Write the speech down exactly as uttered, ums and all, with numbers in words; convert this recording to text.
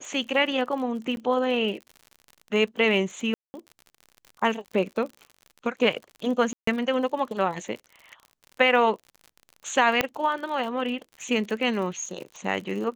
sí crearía como un tipo de, de prevención al respecto, porque inconscientemente uno como que lo hace, pero saber cuándo me voy a morir, siento que no sé. O sea, yo digo